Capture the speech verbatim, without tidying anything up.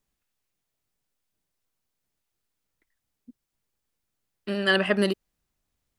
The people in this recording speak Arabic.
أمم، انا بحب نيلي.